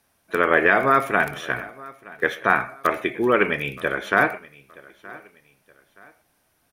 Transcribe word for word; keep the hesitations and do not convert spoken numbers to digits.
Treballava a França, que està particularment interessat